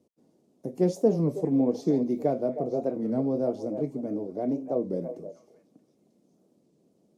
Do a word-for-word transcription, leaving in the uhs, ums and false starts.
Aquesta és una formulació indicada per determinar models d'enriquiment orgànic del bentos.